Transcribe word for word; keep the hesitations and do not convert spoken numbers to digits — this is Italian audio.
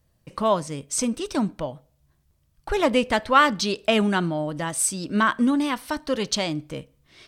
cose, sentite un po'. Quella dei tatuaggi è una moda, sì, ma non è affatto recente.